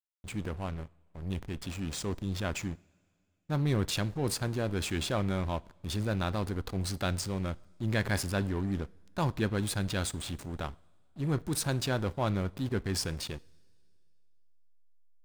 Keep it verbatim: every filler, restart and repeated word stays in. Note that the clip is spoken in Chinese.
去的话呢，你也可以继续收听下去。那没有强迫参加的学校呢，你现在拿到这个通知单之后呢，应该开始在犹豫了，到底要不要去参加暑期辅导？因为不参加的话呢，第一个可以省钱，